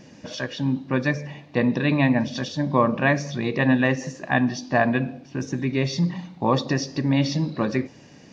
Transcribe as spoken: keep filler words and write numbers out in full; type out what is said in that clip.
construction projects, tendering and construction contracts, rate analysis and standard specification, cost estimation, project